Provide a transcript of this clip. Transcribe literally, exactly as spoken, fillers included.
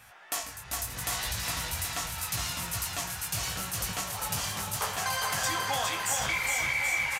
Two points.